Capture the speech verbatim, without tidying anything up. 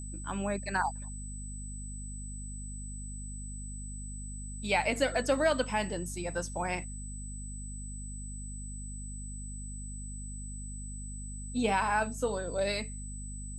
I'm waking up. Yeah, it's a it's a real dependency at this point. Yeah, absolutely.